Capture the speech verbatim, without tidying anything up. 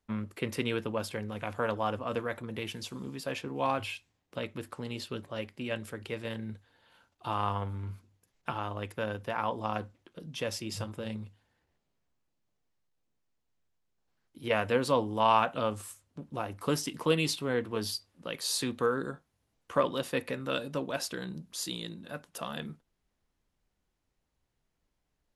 um, continue with the Western. Like I've heard a lot of other recommendations for movies I should watch, like with Clint Eastwood, like The Unforgiven, um, uh, like the the Outlaw Jesse something. Yeah, there's a lot of like Clint Clint Eastwood was like super prolific in the the Western scene at the time.